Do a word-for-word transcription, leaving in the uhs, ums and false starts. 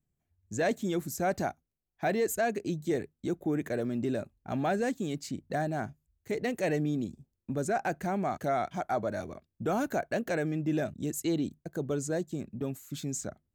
Zakin ya fusata har ya tsaga igiyar ya kori ƙaramin dilan, amma zakin ya ce, ɗana, kai ɗan ƙarami ne, ba za a kama ka har abada ba. Don haka ɗan ƙaramin dilan ya tsere, aka bar zakin don fushinsa.